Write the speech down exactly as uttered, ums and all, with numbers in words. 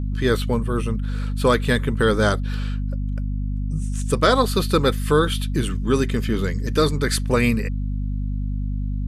P S one version, so I can't compare that. The battle system at first is really confusing. It doesn't explain